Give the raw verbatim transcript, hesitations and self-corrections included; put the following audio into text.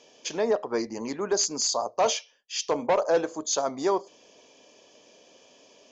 ccna aqbayli ilul ass n seεṭac cṭember alef u tesεemya u